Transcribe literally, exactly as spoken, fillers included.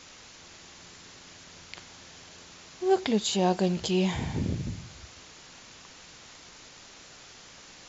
выключи огоньки